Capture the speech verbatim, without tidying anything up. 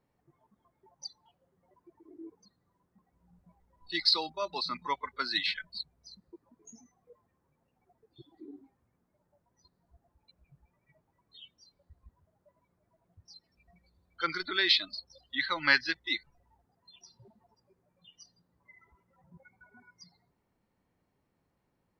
Fix all bubbles in proper positions. Congratulations, you have made the peak.